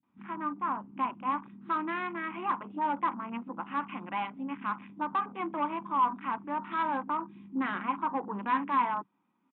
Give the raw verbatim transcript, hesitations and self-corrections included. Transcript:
ค่ะน้องเก่าไก่แก้วคราวหน้านะถ้าอยากไปเที่ยวแล้วกลับมายังสุขภาพแข็งแรงใช่ไหมคะเราต้องเตรียมตัวให้พร้อมค่ะเสื้อผ้าเราต้องหนาให้ความอบอุ่นกับร่างกายเรา